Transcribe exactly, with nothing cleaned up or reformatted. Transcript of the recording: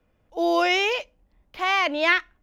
อุ๊ยแค่เนี้ย